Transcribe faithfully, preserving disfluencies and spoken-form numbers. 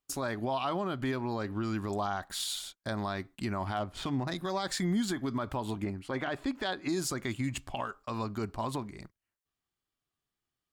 it's like, well, I want to be able to like really relax and like, you know, have some like relaxing music with my puzzle games. Like, I think that is like a huge part of a good puzzle game.